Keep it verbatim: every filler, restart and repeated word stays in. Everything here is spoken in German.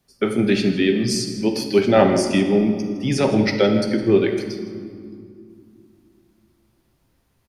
des öffentlichen Lebens wird durch Namensgebung dieser Umstand gewürdigt.